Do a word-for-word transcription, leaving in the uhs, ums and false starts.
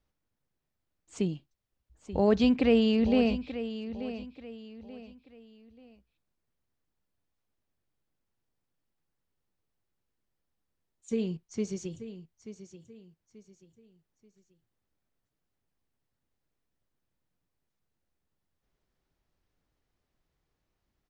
Sí. Oye, increíble. Sí, sí, sí, sí.